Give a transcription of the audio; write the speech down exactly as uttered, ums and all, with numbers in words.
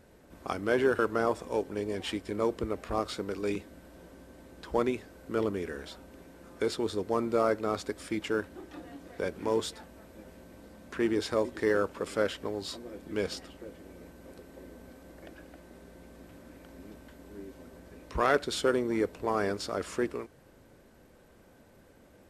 I measure her mouth opening and she can open approximately twenty millimeters. This was the one diagnostic feature that most previous healthcare professionals missed. Prior to inserting the appliance, I frequently